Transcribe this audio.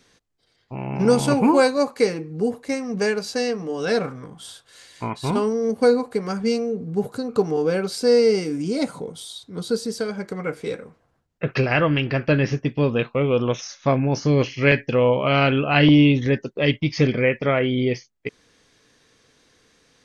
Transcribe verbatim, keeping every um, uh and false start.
No son Ujú, juegos que busquen verse modernos. ujú. Son juegos que más bien buscan como verse viejos. No sé si sabes a qué me refiero. Claro, me encantan ese tipo de juegos, los famosos retro. Ah, hay retro, hay pixel retro, hay